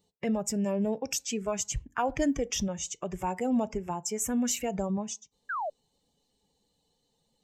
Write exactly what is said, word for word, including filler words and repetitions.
emocjonalną uczciwość, autentyczność, odwagę, motywację, samoświadomość,